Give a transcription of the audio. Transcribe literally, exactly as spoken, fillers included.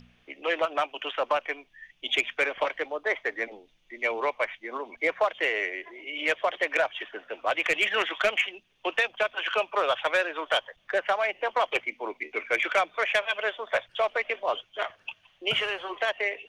Noi n-am putut să batem nici experiențe foarte modeste din, din Europa și din lume. E foarte, e foarte grav ce se întâmplă. Adică nici nu jucăm și putem să jucăm prost, dar să avem rezultate. Că s-a mai întâmplat pe timpul lui Pitur, că jucam prost și aveam rezultate. Sau pe timpul altul. Da. Nici rezultate